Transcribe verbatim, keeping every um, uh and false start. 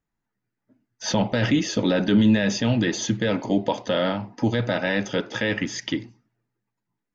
Son pari sur la domination des super gros porteurs pourrait paraître très risqué.